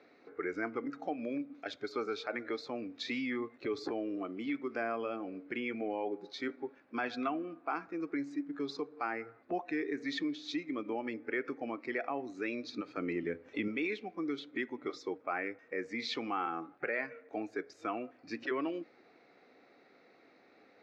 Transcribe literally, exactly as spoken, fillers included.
Por exemplo, é muito comum as pessoas acharem que eu sou um tio, que eu sou um amigo dela, um primo ou algo do tipo, mas não partem do princípio que eu sou pai, porque existe um estigma do homem preto como aquele ausente na família. E mesmo quando eu explico que eu sou pai, existe uma pré-concepção de que eu não